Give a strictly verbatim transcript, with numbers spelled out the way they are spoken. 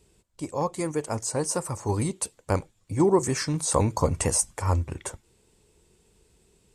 Georgien wird als heißer Favorit beim Eurovision Song Contest gehandelt.